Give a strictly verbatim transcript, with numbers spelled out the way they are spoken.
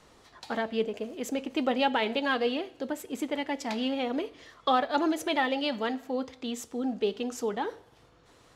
और आप ये देखें इसमें कितनी बढ़िया बाइंडिंग आ गई है। तो बस इसी तरह का चाहिए है हमें। और अब हम इसमें डालेंगे one fourth tea spoon baking soda.